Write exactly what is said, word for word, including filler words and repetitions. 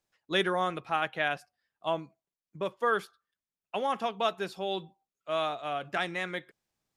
later on in the podcast. Um, but first, I want to talk about this whole uh, uh, dynamic